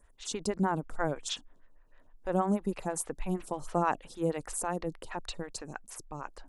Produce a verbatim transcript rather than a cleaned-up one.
She did not approach, but only because the painful thought he had excited kept her to that spot.